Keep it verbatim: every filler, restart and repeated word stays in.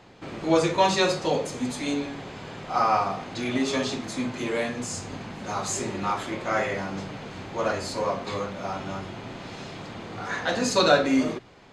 It was a conscious thought between uh, the relationship between parents that I've seen in Africa and what I saw abroad, and uh, I just saw that the